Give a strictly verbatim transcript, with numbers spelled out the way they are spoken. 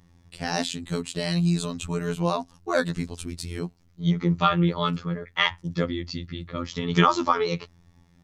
Cash and Coach Dan, he's on Twitter as well. Where can people tweet to you? You can find me on Twitter at W T P Coach Dan. You can also find me at